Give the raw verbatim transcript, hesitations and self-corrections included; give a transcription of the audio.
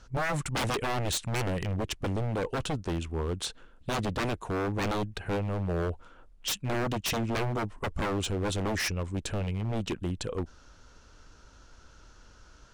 Moved by the earnest manner in which Belinda uttered these words, Lady Delacour rallied her no more, nor did she longer oppose her resolution of returning immediately to Oak.